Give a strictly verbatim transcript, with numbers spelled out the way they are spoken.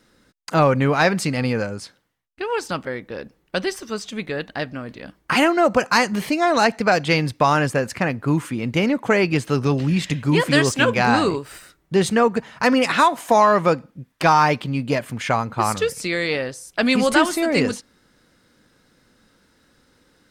Oh, new. I haven't seen any of those. Gilmore's not very good. Are they supposed to be good? I have no idea. I don't know, but I, the thing I liked about James Bond is that it's kind of goofy, and Daniel Craig is the, the least goofy yeah, there's looking no guy. Goof. There's no. I mean, how far of a guy can you get from Sean Connery? It's too serious. I mean, He's well, that was serious. the thing with.